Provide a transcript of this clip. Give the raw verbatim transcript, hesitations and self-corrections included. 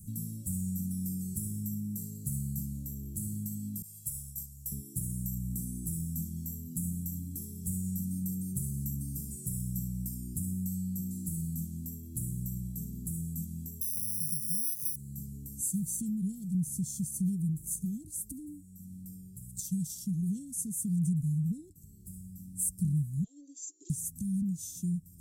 Совсем рядом со счастливым царством, в чаще леса среди болот, скрывалось пристанище